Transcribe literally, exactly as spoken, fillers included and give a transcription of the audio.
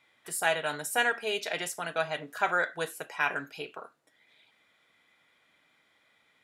decided on the center page, I just want to go ahead and cover it with the pattern paper.